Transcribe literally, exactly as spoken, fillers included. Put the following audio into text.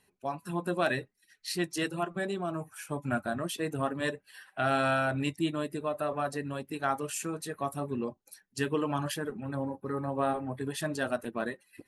পন্থা হতে পারে সে যে ধর্মেরই মানুষ হোক না কেন সেই ধর্মের আহ নীতি নৈতিকতা বা যে নৈতিক আদর্শ যে কথাগুলো যেগুলো মানুষের মনে অনুপ্রেরণা বা মোটিভেশন জাগাতে পারে